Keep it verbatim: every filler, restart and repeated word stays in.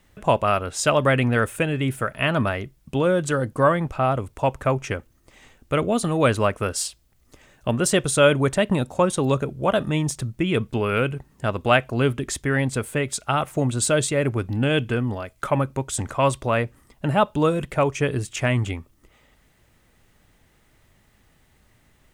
Pop artists celebrating their affinity for anime, blurs are a growing part of pop culture. But it wasn't always like this. On this episode, we're taking a closer look at what it means to be a blurred, how the black lived experience affects art forms associated with nerddom like comic books and cosplay, and how blurred culture is changing.